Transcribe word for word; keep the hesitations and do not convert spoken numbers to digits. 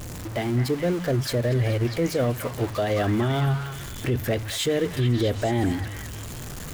Tangible cultural heritage of Okayama Prefecture in Japan.